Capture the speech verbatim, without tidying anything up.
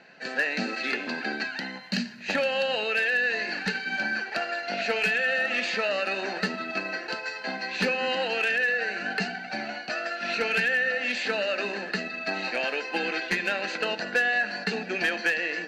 Senti, chorei, chorei e choro, chorei, chorei e choro, choro porque não estou perto do meu bem.